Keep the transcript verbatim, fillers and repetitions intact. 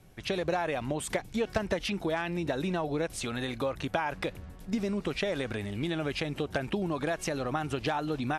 per celebrare a Mosca gli ottantacinque anni dall'inaugurazione del Gorky Park, divenuto celebre nel millenovecentottantuno grazie al romanzo giallo di Mark